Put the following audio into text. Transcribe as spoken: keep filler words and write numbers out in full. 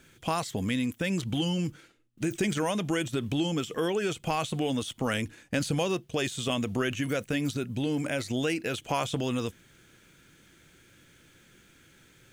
possible, meaning things bloom, things are on the bridge that bloom as early as possible in the spring, and some other places on the bridge, you've got things that bloom as late as possible into the